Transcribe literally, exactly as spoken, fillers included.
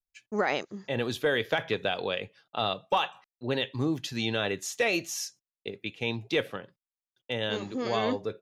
Right. And it was very effective that way. Uh, but when it moved to the United States, it became different. And mm-hmm. while the